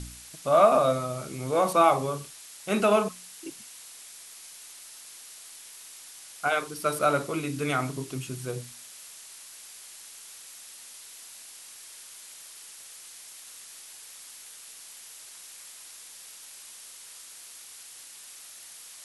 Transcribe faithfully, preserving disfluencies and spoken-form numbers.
اه الموضوع صعب برضه. انت برضه. انا بس اسالك، قول لي الدنيا عندكم بتمشي ازاي؟